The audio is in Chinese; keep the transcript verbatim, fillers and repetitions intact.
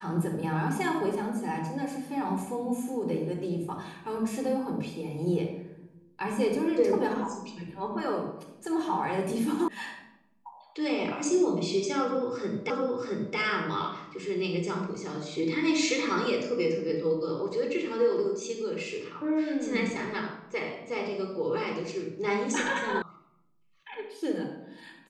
常怎么样。然后现在回想起来，真的是非常丰富的一个地方，然后吃的又很便宜，而且就是特对，别好超级便玩，怎么宜。会有这么好玩的地方？对，而且我们学校都很大，都很大嘛，就是那个江浦校区，它那食堂也特别特别多个，我觉得至少得有六七个食堂。现在嗯，想想，在在这个国外都是难以想象的。是的。